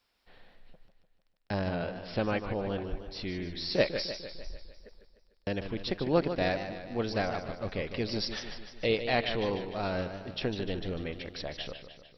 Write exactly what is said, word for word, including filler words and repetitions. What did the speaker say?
uh, semicolon to six. And if we take a look at that, what does that output? Okay, it gives us a actual, uh, it turns it into a matrix, actually.